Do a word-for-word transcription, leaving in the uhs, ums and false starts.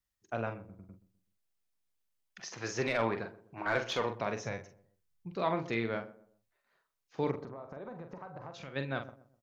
قلم. استفزني قوي ده وما عرفتش ارد عليه ساعتها. قمت عملت ايه بقى؟ فرت بقى، تقريبا كان في حد حاش ما بيننا.